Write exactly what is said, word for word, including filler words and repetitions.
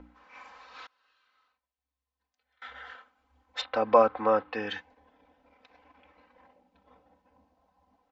Стабат Матер.